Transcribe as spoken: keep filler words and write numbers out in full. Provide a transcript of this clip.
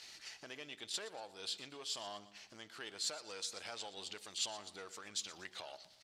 And again, you can save all this into a song and then create a set list that has all those different songs there for instant recall.